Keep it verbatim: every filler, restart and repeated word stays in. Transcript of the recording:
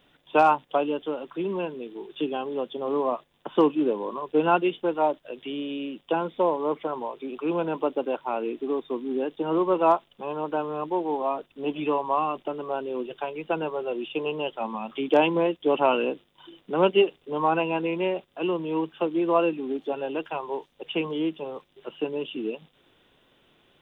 စာဖိုင်လက်ဆို agreement တွေကိုအခြေခံပြီးတော့ကျွန်တော်တို့ကအဆိုပြုတယ်ပေါ့နော်ဘင်္ဂလားဒေ့ရှ်ဘက်ကဒီ terms of reference ပေါ့ဒီ agreement နဲ့ပတ်သက်တဲ့ဟာတွေသူတို့ဆိုပြုတယ်ကျွန်တော်တို့ဘက်ကနိုင်ငံတော်တိုင်ပင်ခံပုဂ္ဂိုလ်ကနေပြည်တော်မှာတန်တမန်တွေကိုရခိုင်ကိစ္စနဲ့ပတ်သက်ပြီးရှင်းလင်းတဲ့အခါမှာဒီတိုင်းပဲပြောထားတယ်နံပါတ်တစ်မြန်မာနိုင်ငံနေနဲ့အဲ့လိုမျိုးထွက်ပြေးသွားတဲ့လူတွေပြန်လည်လက်ခံဖို့အချိန်မီကျွန်တော်အဆင်သင့်ရှိတယ်